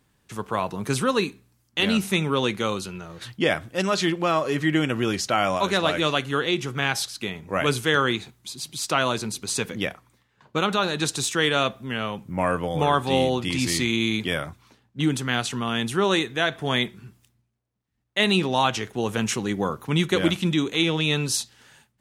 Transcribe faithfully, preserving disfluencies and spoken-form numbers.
of a problem because really anything yeah. really goes in those. Yeah, unless you're well, if you're doing a really stylized. Okay, like, like you know, like your Age of Masks game right. was very s- stylized and specific. Yeah, but I'm talking just to straight up, you know, Marvel, Marvel, D- D C, D C, yeah, Mutant Masterminds. Really, at that point, any logic will eventually work when you get yeah. when you can do aliens.